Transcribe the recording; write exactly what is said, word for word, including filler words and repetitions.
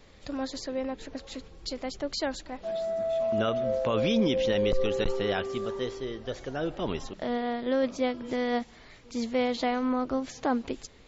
To może sobie na przykład przeczytać tą książkę. No powinni przynajmniej skorzystać z tej akcji, bo to jest doskonały pomysł. Ludzie, gdy gdzieś wyjeżdżają, mogą wstąpić.